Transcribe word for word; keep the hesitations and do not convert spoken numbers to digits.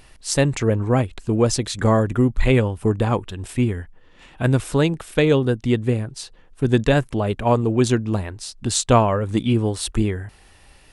Centre and right the Wessex Guard grew pale for doubt and fear, and the flank failed at the advance, for the death light on the wizard lance, the star of the evil spear.